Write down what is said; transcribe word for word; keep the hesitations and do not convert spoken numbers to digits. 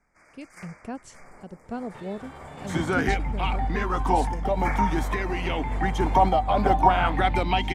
Kid en Kat had a pan of water. This is a hip hop miracle coming through your stereo, reaching from the underground. Grab the mic.